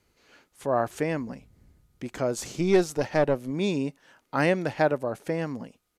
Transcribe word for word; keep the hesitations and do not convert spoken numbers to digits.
for our family, because he is the head of me. I am the head of our family.